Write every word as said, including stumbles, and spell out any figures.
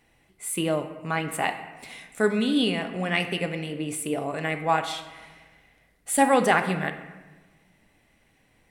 SEAL mindset. For me, when I think of a Navy SEAL, and I've watched several document